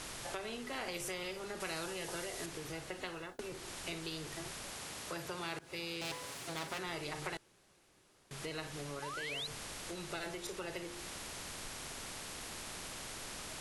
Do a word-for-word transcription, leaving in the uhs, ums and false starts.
para Vinca, ese es una parada obligatoria, entonces es espectacular porque en Vinca puedes tomarte una panadería francesa de las mejores de allá, un pan de chocolate que